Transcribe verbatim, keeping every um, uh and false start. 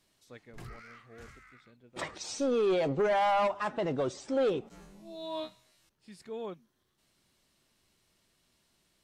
It's like I'm wondering how it presented up. Shit, bro, I'm finna go sleep. What? She's going.